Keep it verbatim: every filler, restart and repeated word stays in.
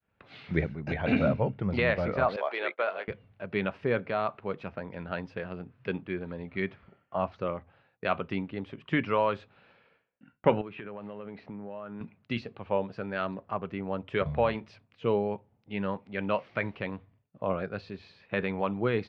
we we, we had a bit of optimism. Yes, about exactly. There'd been a bit, it'd been a fair gap, which I think in hindsight hasn't didn't do them any good after the Aberdeen game. So it was two draws. Probably should have won the Livingston one. Decent performance in the Aberdeen one to a point. So you know you're not thinking, all right, this is heading one way.